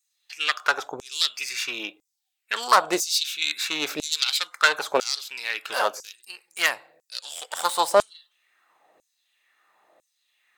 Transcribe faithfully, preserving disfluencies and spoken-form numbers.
اللقطة كتكون يلاه بديتي شي يلاه بديتي شي شي شي في اللي مع عشر دقائق كتكون عارف النهاية كيفاش غادي. ياه خصوصا